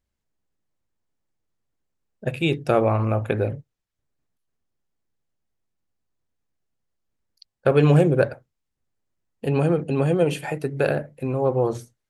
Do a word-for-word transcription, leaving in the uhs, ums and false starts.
أكيد طبعا لو كده. طب المهم بقى، المهم المهم مش في حتة بقى إن هو باظ.